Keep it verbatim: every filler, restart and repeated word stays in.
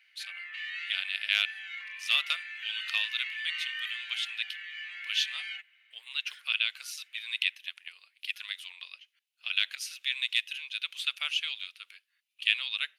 sana. Yani eğer zaten onu kaldırabilmek için bölümün başındaki başına onunla çok alakasız birini getirebiliyorlar. Getirmek zorundalar. Alakasız birini getirince de bu sefer şey oluyor tabii. Genel olarak